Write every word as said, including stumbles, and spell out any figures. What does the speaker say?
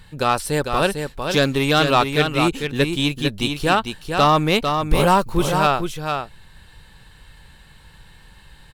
गासै पर चंद्रयान रॉकेट दी लकीर गी दिक्खेआ तां में बड़ा खुश हा।